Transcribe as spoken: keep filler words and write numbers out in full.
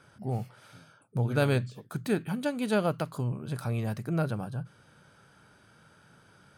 고 뭐 그다음에 그때 현장 기자가 딱 그 강인이한테 끝나자마자